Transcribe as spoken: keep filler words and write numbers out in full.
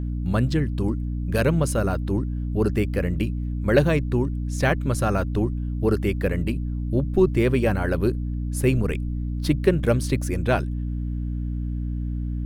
மஞ்சள் தூள், கரம் மசாலா தூள் ஒரு தேக்கரண்டி, மிளகாய் தூள், சாட் மசாலா தூள் ஒரு தேக்கரண்டி, உப்பு தேவையான அளவு. செய்முறை: சிக்கன் ட்ரம்ஸ்டிக்ஸ் என்றால்